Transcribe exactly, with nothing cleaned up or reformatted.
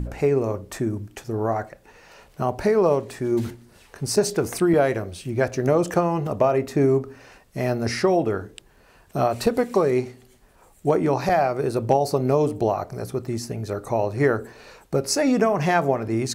payload tube to the rocket. Now, a payload tube consists of three items. You got your nose cone, a body tube, and the shoulder. Uh, typically, what you'll have is a balsa nose block, and that's what these things are called here. But say you don't have one of these,